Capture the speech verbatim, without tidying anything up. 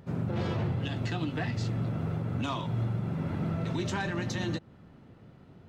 Not coming back, sir? No. If we try to return to